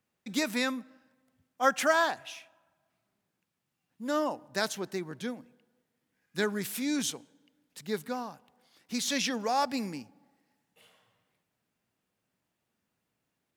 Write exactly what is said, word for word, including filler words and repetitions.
to give him our trash. No, that's what they were doing. Their refusal to give God. He says, you're robbing me.